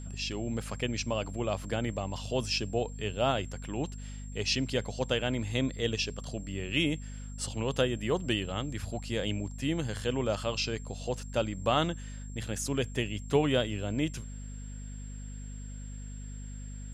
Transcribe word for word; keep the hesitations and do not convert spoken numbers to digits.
שהוא מפקד משמר הגבול האפגני במחוז שבו אירעה ההתקלות, האשים כי הכוחות האיראנים הם אלה שפתחו בירי. סוכנויות הידיעות באיראן דיווחו כי העימותים החלו לאחר שכוחות טליבן נכנסו לטריטוריה איראנית